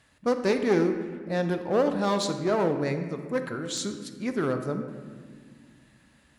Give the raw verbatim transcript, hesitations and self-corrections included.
But they do, and an old house of Yellow Wing, the Flicker, suits either of them.